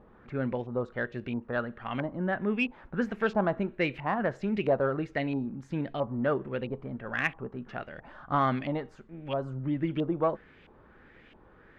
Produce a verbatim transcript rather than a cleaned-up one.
too, and both of those characters being fairly prominent in that movie. But this is the first time I think they've had a scene together, or at least any scene of note, where they get to interact with each other. Um, and it was really, really well